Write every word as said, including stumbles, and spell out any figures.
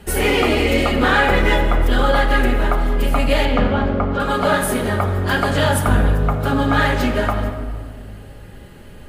Come on, go and sit down. I go just marry. Come on, my jigger.